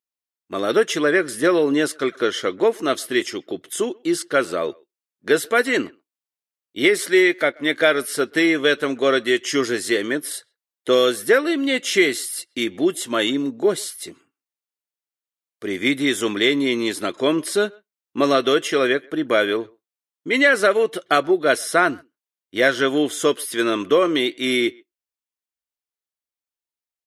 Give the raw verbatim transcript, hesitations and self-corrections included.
Молодой человек сделал несколько шагов навстречу купцу и сказал: «Господин, если, как мне кажется, ты в этом городе чужеземец, то сделай мне честь и будь моим гостем». При виде изумления незнакомца молодой человек прибавил: «Меня зовут Абу Гасан, я живу в собственном доме и